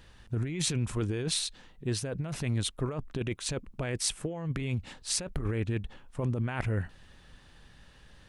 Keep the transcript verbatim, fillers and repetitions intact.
The reason for this is that nothing is corrupted except by its form being separated from the matter.